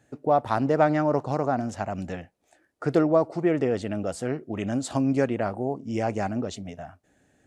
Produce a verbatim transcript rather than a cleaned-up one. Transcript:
과 반대 방향으로 걸어가는 사람들, 그들과 구별되어지는 것을 우리는 성결이라고 이야기하는 것입니다.